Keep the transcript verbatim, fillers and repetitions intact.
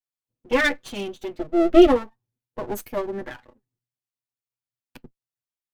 Garrett changed into Blue Beetle, but was killed in the battle.